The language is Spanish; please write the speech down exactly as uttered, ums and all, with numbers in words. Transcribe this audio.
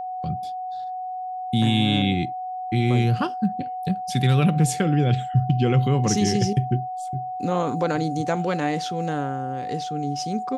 ponte. Ah, Y, y vale. ajá, ya, ya. Si tienes una P C, olvídalo. Yo lo juego Sí, porque sí, sí. sí. No, bueno, ni, ni tan buena, es una, es un i cinco